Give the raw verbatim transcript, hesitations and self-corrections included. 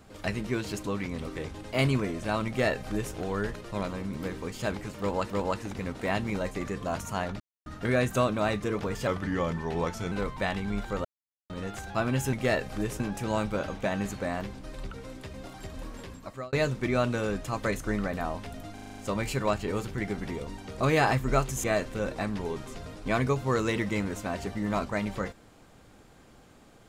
I think it was just loading in, okay. Anyways, now I want to get this ore. Hold on, let me mute my voice chat because Roblox, Roblox is gonna ban me like they did last time. If you guys don't know, I did a voice chat video on Roblox and they're banning me for like minutes. Five minutes to get this isn't too long, but a ban is a ban. I probably have the video on the top right screen right now, so make sure to watch it. It was a pretty good video. Oh yeah, I forgot to get the emeralds. You wanna go for a later game in this match if you're not grinding for it.